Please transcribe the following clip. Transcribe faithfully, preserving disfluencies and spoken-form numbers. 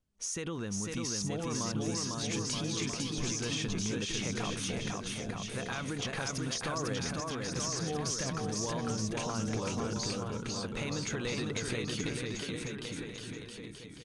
Settle them with Settle these smaller minds strategically positioned in the checkout checkout. The average customer storage is a small stack of well-known client logos. A payment-related F A Q.